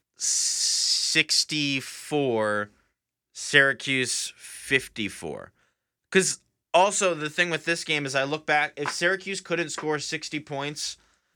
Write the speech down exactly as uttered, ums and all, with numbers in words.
sixty-four, Syracuse fifty-four. Because also the thing with this game is I look back, if Syracuse couldn't score sixty points